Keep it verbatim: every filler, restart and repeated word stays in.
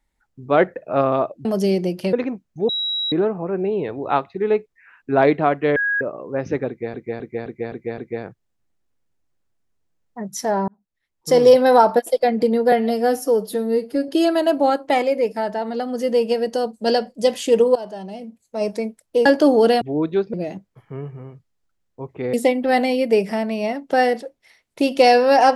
But मुझे ये देखे। लेकिन वो थ्रिलर हॉरर नहीं है, वो एक्चुअली लाइक लाइट हार्टेड वैसे करके करके करके करके करके करके है। अच्छा, हम्म। चलिए मैं वापस से कंटिन्यू करने का सोचूंगी, क्योंकि ये मैंने बहुत पहले देखा था। मतलब मुझे देखे हुए तो मतलब जब शुरू हुआ था ना, आई थिंक एक साल तो हो रहे वो जो हैं। हम्म हम्म। ओके। रिसेंट मैंने ये देखा नहीं है, पर ठीक है। अब